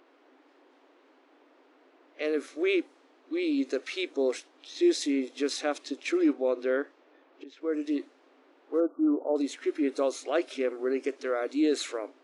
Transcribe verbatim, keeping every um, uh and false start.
And if we, we the people, seriously just have to truly wonder, just where did it, where do all these creepy adults like him really get their ideas from?